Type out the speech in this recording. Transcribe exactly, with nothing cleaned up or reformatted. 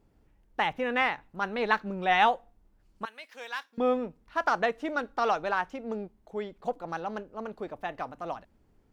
แต่ที่แน่ๆมันไม่รักมึงแล้วมันไม่เคยรักมึงถ้าตราบใดที่มันตลอดเวลาที่มึงคุยคบกับมันแล้วมันแล้วมันคุยกับแฟนเก่ามาตลอด